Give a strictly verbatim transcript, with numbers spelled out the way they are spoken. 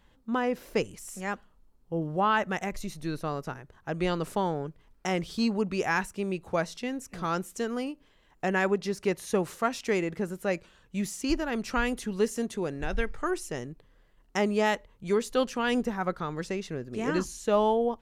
my face. Yep. Why? My ex used to do this all the time. I'd be on the phone and he would be asking me questions mm. constantly. And I would just get so frustrated because it's like, you see that I'm trying to listen to another person and yet you're still trying to have a conversation with me. Yeah. It is so